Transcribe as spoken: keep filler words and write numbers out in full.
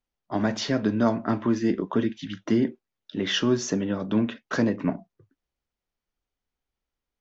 En matière de normes imposées aux collectivités, les choses s'améliorent donc très nettement.